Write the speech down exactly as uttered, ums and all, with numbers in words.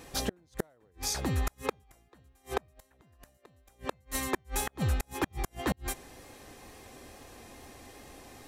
Eastern Skyways.